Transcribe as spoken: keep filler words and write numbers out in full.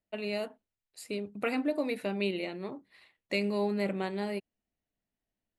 En realidad, sí. Por ejemplo, con mi familia, ¿no? Tengo una hermana de